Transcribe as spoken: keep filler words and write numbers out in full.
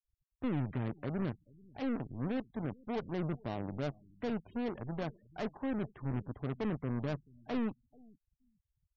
ꯇꯨꯒꯥꯏ ꯑꯗꯨꯅ ꯑꯩꯅ ꯂꯦꯞꯇꯨꯅ ꯄꯣꯠ ꯂꯩꯕ ꯄꯥꯝꯂꯤꯕ ꯀꯩꯊꯦꯜ ꯑꯗꯨꯗ ꯑꯩꯈꯣꯏꯅ ꯊꯨꯅ ꯄꯨꯊꯣꯔꯛꯄ ꯃꯇꯝꯗ ꯑꯩ